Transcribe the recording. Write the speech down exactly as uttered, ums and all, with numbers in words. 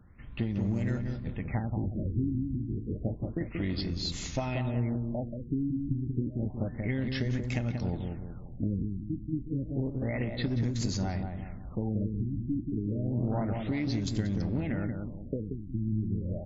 During the winter, if the catastrophic freezes, finally, air treatment chemicals were added to the mix design. So when water freezes during the winter,